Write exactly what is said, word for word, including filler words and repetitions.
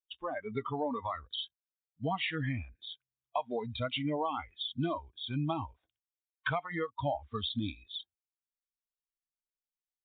spread of the coronavirus. Wash your hands. Avoid touching your eyes, nose, and mouth. Cover your cough or sneeze.